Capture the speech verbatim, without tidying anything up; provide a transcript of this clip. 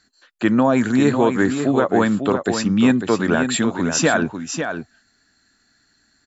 que no hay riesgo de fuga o entorpecimiento de la acción judicial.